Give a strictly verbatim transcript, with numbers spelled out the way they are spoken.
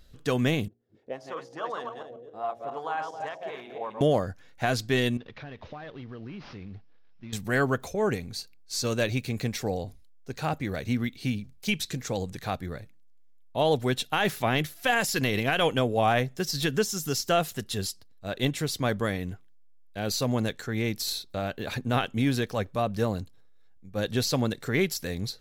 domain. And so Dylan, uh, for the last decade or more, has been kind of quietly releasing these rare recordings so that he can control the copyright. He re- he keeps control of the copyright, all of which I find fascinating. I don't know why. This is just, this is the stuff that just uh, interests my brain as someone that creates uh, not music like Bob Dylan, but just someone that creates things.